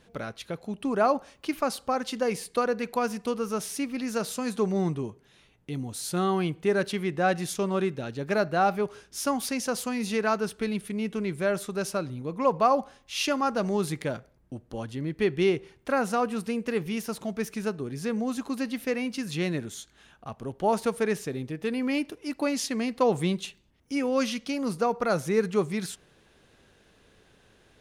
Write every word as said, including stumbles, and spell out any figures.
prática cultural que faz parte da história de quase todas as civilizações do mundo. Emoção, interatividade e sonoridade agradável são sensações geradas pelo infinito universo dessa língua global chamada música. O Pod M P B traz áudios de entrevistas com pesquisadores e músicos de diferentes gêneros. A proposta é oferecer entretenimento e conhecimento ao ouvinte. E hoje quem nos dá o prazer de ouvir